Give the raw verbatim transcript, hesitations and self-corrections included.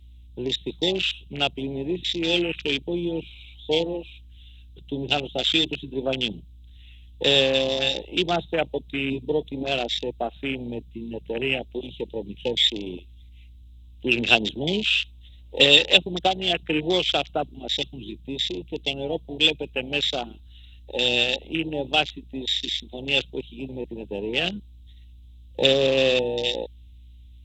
δυστυχώς να πλημμυρίσει όλος ο υπόγειος χώρος του μηχανοστασίου του Συντριβανίου. Ε, είμαστε από την πρώτη μέρα σε επαφή με την εταιρεία που είχε προμηθεύσει τους μηχανισμούς. Ε, έχουμε κάνει ακριβώς αυτά που μας έχουν ζητήσει και το νερό που βλέπετε μέσα ε, είναι βάση της συμφωνίας που έχει γίνει με την εταιρεία. Ε,